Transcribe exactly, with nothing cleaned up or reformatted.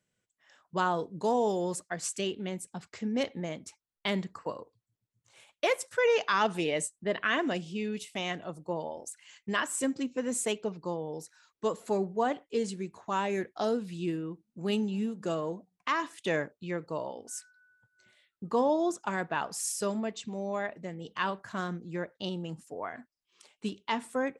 while goals are statements of commitment, end quote. It's pretty obvious that I'm a huge fan of goals, not simply for the sake of goals, but for what is required of you when you go after your goals. Goals are about so much more than the outcome you're aiming for. The effort